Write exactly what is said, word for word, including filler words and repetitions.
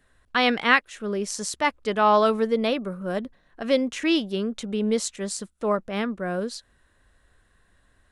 I am actually suspected all over the neighborhood of intriguing to be mistress of Thorpe Ambrose.